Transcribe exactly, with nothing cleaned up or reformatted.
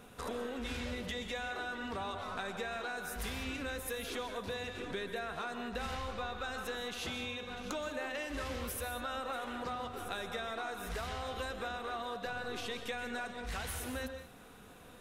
خونین جگرم را اگر از تیرس شعبه بدهند و وز شیر، گل نو ثمرم را اگر از داغ برادر شکند خصم